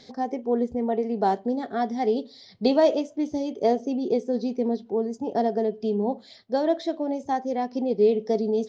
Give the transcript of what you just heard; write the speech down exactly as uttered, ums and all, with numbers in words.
ખાતે પોલીસને મળેલી બાતમીના આધારે ડીવાયએસપી સહિત એલસીબી, એસઓજી તેમજ પોલીસની અલગ અલગ ટીમો ગૌરક્ષકોને સાથે રાખીને રેડ કરીને